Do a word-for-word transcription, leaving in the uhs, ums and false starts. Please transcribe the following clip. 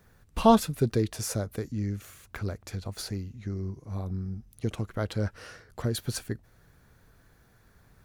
Part of the data set that you've collected, obviously you, um, you're talking about a quite specific